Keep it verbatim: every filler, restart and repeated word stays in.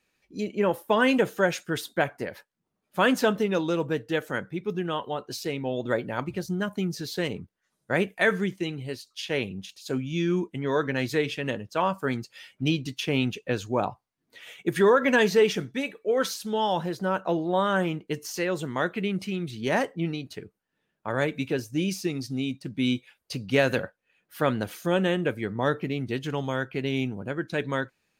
you, you know, find a fresh perspective. Find something a little bit different. People do not want the same old right now because nothing's the same, right? Everything has changed. So you and your organization and its offerings need to change as well. If your organization, big or small, has not aligned its sales and marketing teams yet, you need to, all right? Because these things need to be together from the front end of your marketing, digital marketing, whatever type of marketing,